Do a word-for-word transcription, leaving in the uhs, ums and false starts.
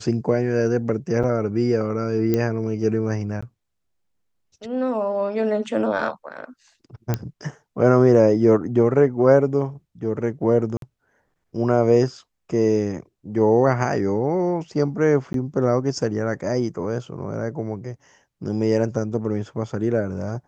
cinco años ya te partías la barbilla, ahora de vieja no me quiero imaginar. No, yo no he hecho nada más. Bueno, mira, yo, yo recuerdo, yo recuerdo una vez que yo, ajá, yo siempre fui un pelado que salía a la calle y todo eso, no era como que no me dieran tanto permiso para salir, la verdad.